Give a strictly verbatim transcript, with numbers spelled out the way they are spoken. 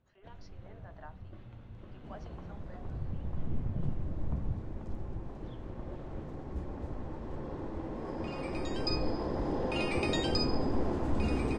Sofrir un accident de tràfic que quasi li fa un perdre el crit.